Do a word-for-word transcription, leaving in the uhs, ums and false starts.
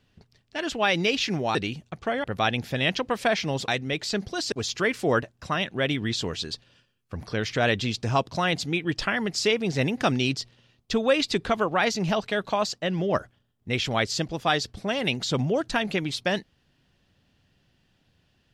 That is why Nationwide is a priority, providing financial professionals I'd make simplicity with straightforward, client-ready resources. From clear strategies to help clients meet retirement savings and income needs, to ways to cover rising healthcare costs and more. Nationwide simplifies planning so more time can be spent